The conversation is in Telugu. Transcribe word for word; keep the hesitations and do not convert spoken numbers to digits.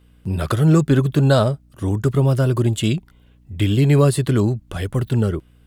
నగరంలో పెరుగుతున్న రోడ్డు ప్రమాదాల గురించి ఢిల్లీ నివాసితులు భయపడుతున్నారు.